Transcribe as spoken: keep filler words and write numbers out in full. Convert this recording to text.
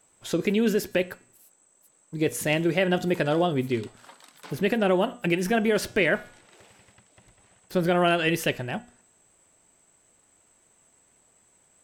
So we can use this pick. We get sand. Do we have enough to make another one? We do. Let's make another one. Again, this is gonna be our spare. So it's gonna run out any second now.